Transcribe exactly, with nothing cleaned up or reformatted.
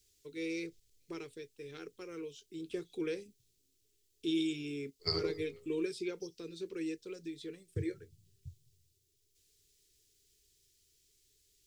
Creo que es para festejar para los hinchas culés y claro, para que el club le siga apostando ese proyecto en las divisiones inferiores.